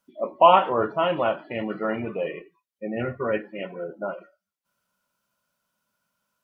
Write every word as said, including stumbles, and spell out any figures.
a pot or a time-lapse camera during the day, and infrared camera at night.